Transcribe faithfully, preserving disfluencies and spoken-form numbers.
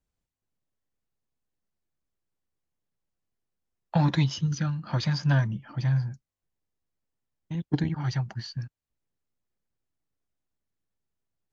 哦，对，新疆好像是那里，好像是。哎，不对，又好像不是。